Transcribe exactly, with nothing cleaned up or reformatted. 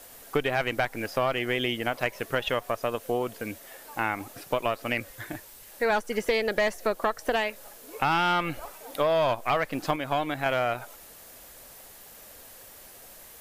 good to have him back in the side. He really, you know, takes the pressure off us other forwards, and um, spotlight's on him. Who else did you see in the best for Crocs today? Um, oh, I reckon Tommy Holman had a